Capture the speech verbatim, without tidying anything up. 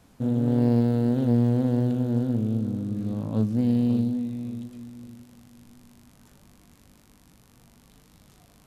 عظيم.